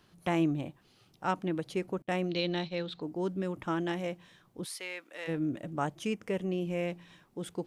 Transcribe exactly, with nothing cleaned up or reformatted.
Time ہے. آپ نے بچے کو ٹائم دینا ہے، اس کو گود میں اٹھانا ہے، اس سے بات چیت کرنی ہے، اس کو